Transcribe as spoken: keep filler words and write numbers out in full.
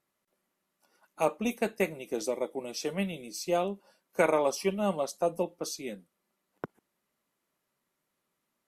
Aplica tècniques de reconeixement inicial que es relacionen amb l'estat del pacient.